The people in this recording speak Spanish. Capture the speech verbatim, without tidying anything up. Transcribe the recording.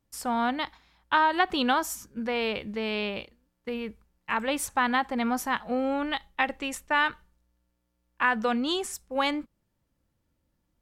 son uh, latinos de, de, de habla hispana. Tenemos a un artista, Adonis Puente.